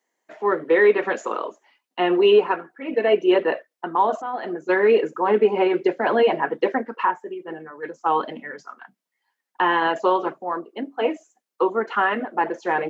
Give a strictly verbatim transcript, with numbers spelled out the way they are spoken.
for very different soils. And we have a pretty good idea that a mollisol in Missouri is going to behave differently and have a different capacity than an iridisol in Arizona. Uh, soils are formed in place over time by the surrounding